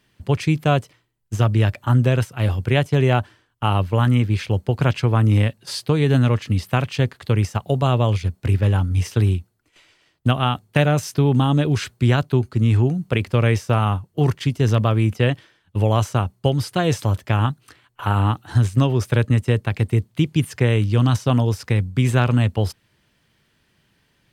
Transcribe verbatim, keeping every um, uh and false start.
počítať, zabijak Anders a jeho priatelia a v lani vyšlo pokračovanie sto jeden ročný starček, ktorý sa obával, že priveľa myslí. No a teraz tu máme už piatu knihu, pri ktorej sa určite zabavíte. Volá sa Pomsta je sladká a znovu stretnete také tie typické Jonassonovské bizarné postavy.